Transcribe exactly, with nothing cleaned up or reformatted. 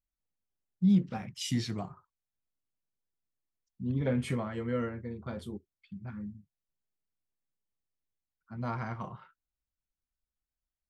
一百七十八。你一个人去吗？有没有人跟你一块住？平摊啊，那还好。